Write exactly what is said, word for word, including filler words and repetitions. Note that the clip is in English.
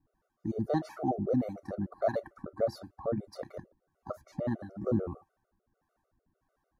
The eventual winning Democratic Progressive Party ticket left Chan in the limbo.